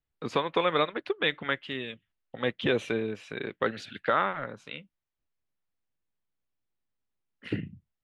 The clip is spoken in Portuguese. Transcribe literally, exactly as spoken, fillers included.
Eu só não tô lembrando muito bem como é que, como é que é. Você você pode me explicar, assim?